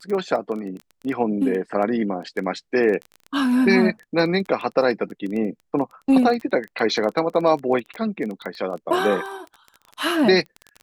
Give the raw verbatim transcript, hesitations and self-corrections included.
卒業した後に日本でサラリーマンしてまして、で、何年か働いたときに、その働いてた会社がたまたま貿易関係の会社だったので、で、